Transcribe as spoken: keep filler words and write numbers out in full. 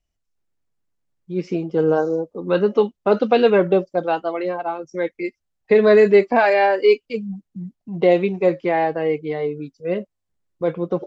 ये सीन चल रहा था। तो मैंने तो मैं तो पहले वेब डेव कर रहा था बढ़िया आराम से बैठ के। फिर मैंने देखा यार एक एक डेविन करके आया था एक एआई बीच में, बट वो तो